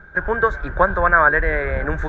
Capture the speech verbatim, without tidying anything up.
puntos y cuánto van a valer en un futuro.